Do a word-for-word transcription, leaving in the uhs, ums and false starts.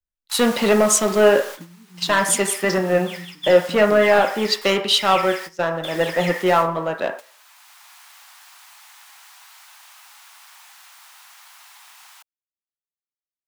Tüm peri masalı prenseslerinin e, Fiona'ya bir baby shower düzenlemeleri ve hediye almaları.